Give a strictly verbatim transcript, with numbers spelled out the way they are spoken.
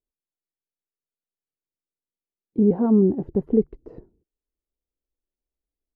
I hamn efter flykt.